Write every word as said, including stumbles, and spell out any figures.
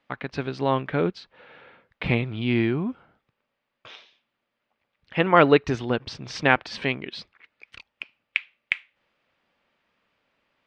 pockets of his long coats. Can you? Henmar licked his lips and snapped his fingers.